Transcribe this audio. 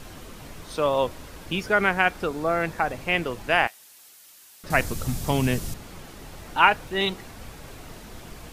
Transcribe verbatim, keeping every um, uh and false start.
So he's gonna have to learn how to handle that type of component. I think